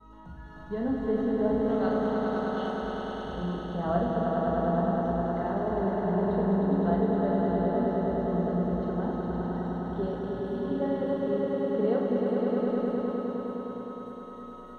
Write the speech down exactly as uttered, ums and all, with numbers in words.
Yo no sé si tú has probado que ahora se va a trabajar mucho muchos usuarios, pero se usan mucho más, que creo que